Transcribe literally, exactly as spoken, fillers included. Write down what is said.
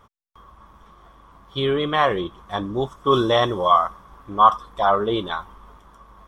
He remarried and moved to Lenoir, North Carolina.